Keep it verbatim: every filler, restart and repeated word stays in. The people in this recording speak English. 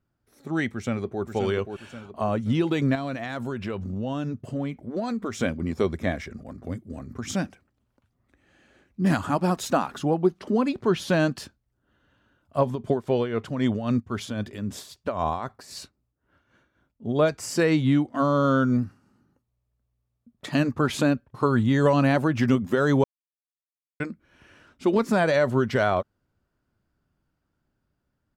three percent of the portfolio, uh, yielding now an average of one point one percent when you throw the cash in, one point one percent. Now, how about stocks? Well, with twenty percent of the portfolio, twenty-one percent in stocks, let's say you earn ten percent per year on average. You're doing very well. So what's that average out?